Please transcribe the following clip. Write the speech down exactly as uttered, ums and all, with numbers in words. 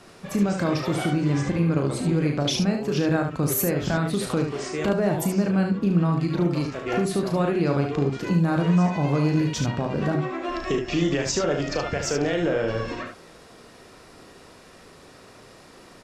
Kao što su William Primrose, Yuri Bashmet, Gerard Cosset u Francuskoj, Tabea Zimmerman i mnogi drugi koji su otvorili ovaj put i naravno ovo je lična pobeda. Et puis bien sûr la victoire personnelle